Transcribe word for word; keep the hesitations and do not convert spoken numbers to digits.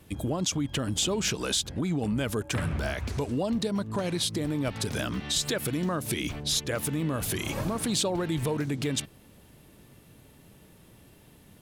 Once we turn socialist, we will never turn back. But one Democrat is standing up to them, Stephanie Murphy. Stephanie Murphy. Murphy's already voted against